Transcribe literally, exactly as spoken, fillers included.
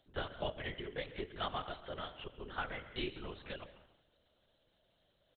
सुद्दां कॉपरेटिव्ह बँकेत कामाक आसतना चुकून हांवें डी क्लोज केलो.